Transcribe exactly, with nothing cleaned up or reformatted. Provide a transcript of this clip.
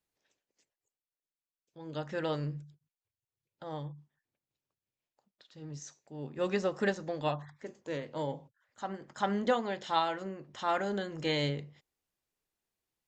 뭔가 그런, 어, 또 재밌었고, 여기서 그래서 뭔가 그때, 어, 감, 감정을 다룬, 다루는 게